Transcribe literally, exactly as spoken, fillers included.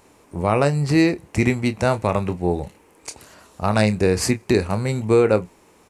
வளைஞ்சு திரும்பி தான் பறந்து போகும். ஆனால் இந்த சிட்டு ஹம்மிங் பேர்டை